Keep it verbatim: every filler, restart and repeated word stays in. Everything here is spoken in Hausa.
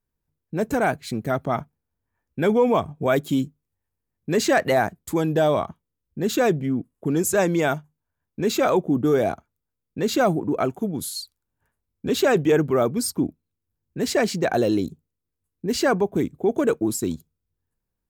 Na tara shinkafa. Na goma wake. Na sha ɗaya tuwon dawa. Na sha biyu kunun tsamiya. Na sha uku doya. Na sha huɗu alkubus. Na sha biyar burabusko. Na sha shida alale. Na sha bakwai koko da ƙosai.